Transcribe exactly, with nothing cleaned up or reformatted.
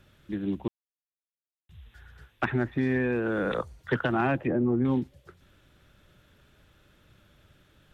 لازم نكون احنا في في قناعاتي انه اليوم